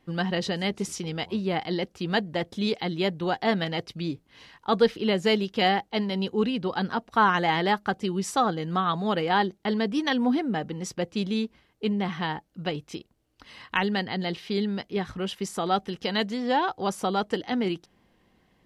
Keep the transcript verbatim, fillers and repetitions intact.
المهرجانات السينمائية التي مدت لي اليد وآمنت بي. أضف إلى ذلك أنني أريد أن أبقى على علاقة وصال مع مونريال، المدينة المهمة بالنسبة لي، إنها بيتي. علما أن الفيلم يخرج في الصالات الكندية والصالات الأمريكية.